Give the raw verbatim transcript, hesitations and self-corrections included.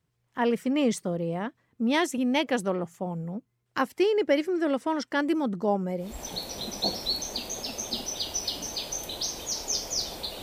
αληθινή ιστορία μιας γυναίκας δολοφόνου. Αυτή είναι η περίφημη δολοφόνος Κάντι Μοντγκόμερι.